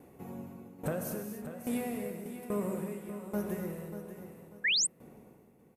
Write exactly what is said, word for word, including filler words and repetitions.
असल ये तो है यादें